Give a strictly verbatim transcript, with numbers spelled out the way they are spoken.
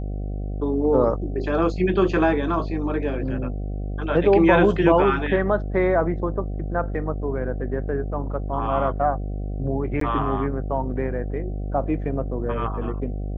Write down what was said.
तो वो हाँ। बेचारा उसी में तो चला गया ना, उसी में मर गया बेचारा, हम्म। है ना। नहीं तो वो लेकिन यार बहुत उसके जो बहुत गाने। फेमस थे, अभी सोचो कितना फेमस हो गए रहते, जैसा जैसा उनका सॉन्ग आ रहा हाँ था, हिट हाँ मूवी में सॉन्ग दे रहे थे, काफी फेमस हो गए हाँ रहते, हाँ। लेकिन